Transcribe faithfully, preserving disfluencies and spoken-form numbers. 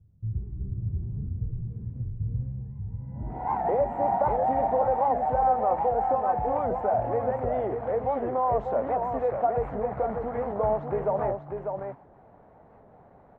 Et c'est parti pour le Grand Slam. Bonsoir à tous les amis et bon dimanche. Merci d'être avec nous comme tous les dimanches désormais.